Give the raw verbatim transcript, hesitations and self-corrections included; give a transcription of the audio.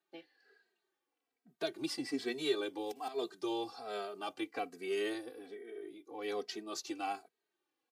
Tak myslím si, že nie, lebo málo kto napríklad vie o jeho činnosti na